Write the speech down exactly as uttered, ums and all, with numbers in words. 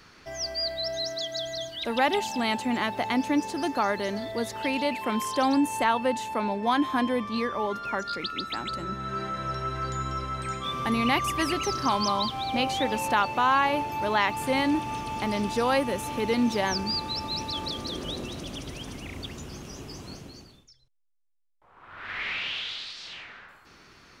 The reddish lantern at the entrance to the garden was created from stones salvaged from a one hundred year old park drinking fountain. On your next visit to Como, make sure to stop by, relax in, and enjoy this hidden gem.